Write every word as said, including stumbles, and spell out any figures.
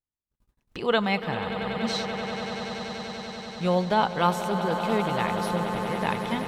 Bir uğramaya karar vermiş. Yolda rastladığı köylülerle sohbet ederken